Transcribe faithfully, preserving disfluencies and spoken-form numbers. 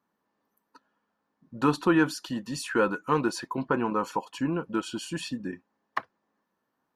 Dostoïevski dissuade un de ses compagnons d'infortune de se suicider.